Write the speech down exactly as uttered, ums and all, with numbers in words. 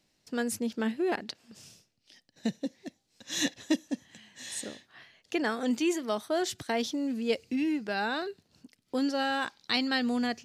dass man es nicht mal hört. So, genau. Und diese Woche sprechen wir über unser einmal Monat,